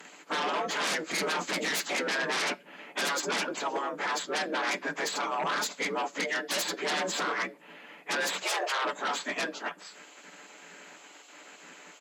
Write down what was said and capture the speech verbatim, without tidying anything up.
For a long time, female figures came in and out, and it was not until long past midnight that they saw the last female figure disappear inside, and the skin out across the entrance.